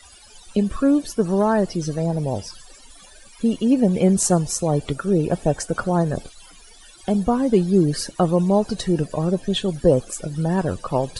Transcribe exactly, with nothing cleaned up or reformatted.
improves the varieties of animals. He even in some slight degree affects the climate, and by the use of a multitude of artificial bits of matter called